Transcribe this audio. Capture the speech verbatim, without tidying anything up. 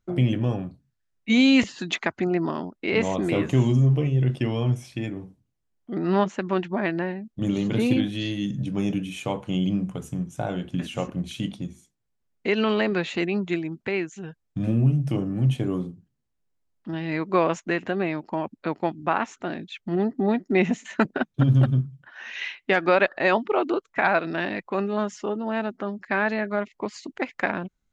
Capim-limão? Isso, de capim-limão. Esse Nossa, é o que eu mesmo. uso no banheiro aqui. Eu amo esse cheiro. Nossa, é bom demais, né? Me lembra cheiro Gente, de, de banheiro de shopping limpo, assim, sabe? Aqueles shopping chiques. ele não lembra o cheirinho de limpeza? Muito, é muito cheiroso. É, eu gosto dele também, eu compro, eu compro bastante, muito, muito mesmo. E agora é um produto caro, né? Quando lançou não era tão caro e agora ficou super caro.